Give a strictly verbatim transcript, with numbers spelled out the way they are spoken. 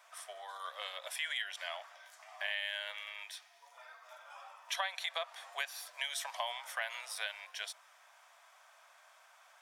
for uh, a few years now, and try and keep up with news from home, friends, and just